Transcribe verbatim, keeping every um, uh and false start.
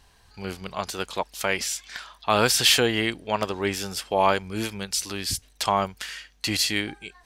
movement onto the clock face. I also show you one of the reasons why movements lose time due to